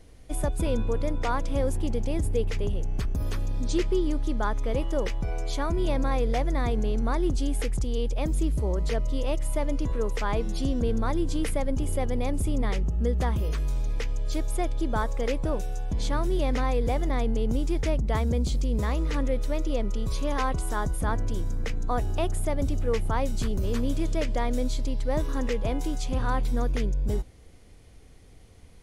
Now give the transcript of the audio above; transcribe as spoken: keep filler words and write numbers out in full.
सबसे important part है उसकी डिटेल्स देखते हैं। जीपीयू की बात करें तो Xiaomi M I eleven I में Mali जी sixty eight M C four जबकि x seventy Pro five G में Mali जी seventy seven M C nine मिलता है। चिपसेट की बात करें तो Xiaomi M I eleven I में MediaTek Dimensity nine twenty M T six आठ सात सात टी और x seventy Pro five G में MediaTek Dimensity twelve hundred M T six आठ नौ तीन मिलता है।